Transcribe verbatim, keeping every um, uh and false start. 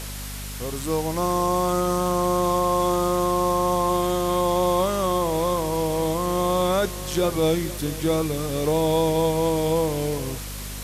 ارزقنا جبيت جل رب